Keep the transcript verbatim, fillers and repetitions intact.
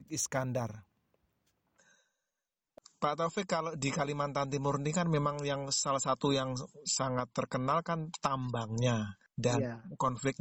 Iskandar. Pak Taufik, kalau di Kalimantan Timur ini kan memang yang salah satu yang sangat terkenal kan tambangnya dan yeah. konflik